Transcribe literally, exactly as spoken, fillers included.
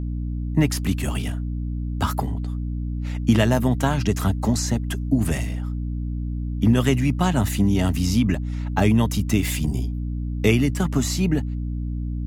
n'explique rien. Par contre, il a l'avantage d'être un concept ouvert. Il ne réduit pas l'infini invisible à une entité finie, et il est impossible